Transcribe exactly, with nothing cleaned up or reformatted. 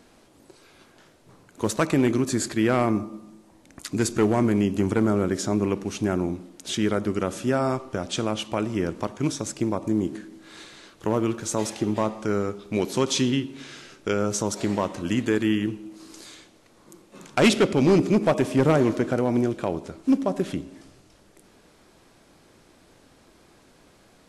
Costache Negruții scria despre oamenii din vremea lui Alexandru Lăpușneanu și radiografia pe același palier. Parcă nu s-a schimbat nimic. Probabil că s-au schimbat uh, moțocii, uh, s-au schimbat liderii. Aici pe pământ nu poate fi raiul pe care oamenii îl caută. Nu poate fi.